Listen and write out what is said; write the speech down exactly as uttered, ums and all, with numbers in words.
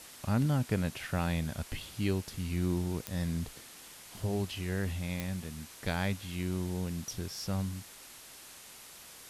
I'm not going to try and appeal to you and hold your hand and guide you into some